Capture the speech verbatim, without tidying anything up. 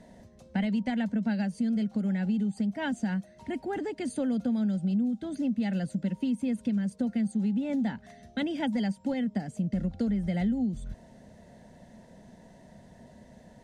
Para evitar la propagación del coronavirus en casa, recuerde que solo toma unos minutos limpiar las superficies que más toca en su vivienda, manijas de las puertas, interruptores de la luz.